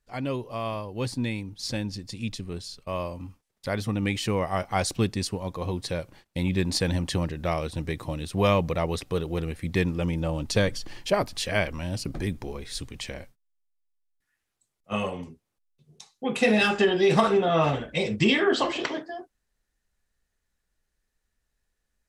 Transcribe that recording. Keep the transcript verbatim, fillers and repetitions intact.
I know uh, what's the name sends it to each of us. Um, so I just want to make sure I, I split this with Uncle Hotep, and you didn't send him two hundred dollars in Bitcoin as well, but I will split it with him. If you didn't, let me know in text. Shout out to Chad, man. That's a big boy super chat. Um, what Kenny out there? They hunting uh deer or some shit like that?